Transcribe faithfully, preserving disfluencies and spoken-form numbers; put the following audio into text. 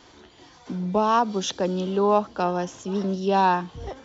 бабушка нелегкого свинья